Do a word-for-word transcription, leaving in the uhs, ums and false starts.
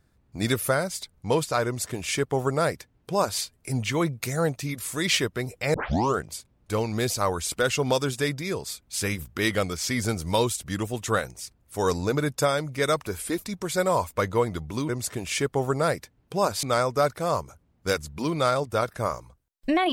Need it fast? Most items can ship overnight. Plus, enjoy guaranteed free shipping and returns. Don't miss our special Mother's Day deals. Save big on the season's most beautiful trends. For a limited time, get up to fifty percent off by going to Blue Items Can Ship Overnight. Plus, Nile dot com. That's Blue Nile dot com. Many